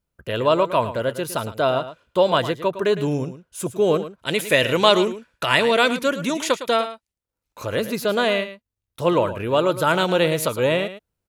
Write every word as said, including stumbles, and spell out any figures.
हॉटेलवालो कावंटराचेर सांगता तो म्हाजे कपडे धुवन, सुकोवन आनी फॅर्र मारून कांय वरांभीतर दिवंक शकता. खरेंच दिसना हें. तो लॉंड्रीवालो जाणा मरे हें सगळें?